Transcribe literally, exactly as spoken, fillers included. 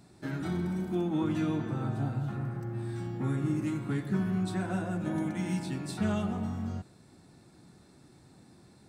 如果我有办法，我一定会更加努力坚强。